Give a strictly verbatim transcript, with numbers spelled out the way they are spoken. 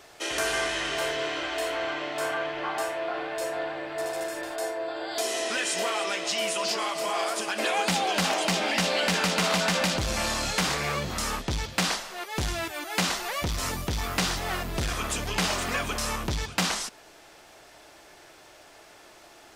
Let's ride like G's on drive-by. I never took a loss, but believe me, not mine. Never took a loss, never.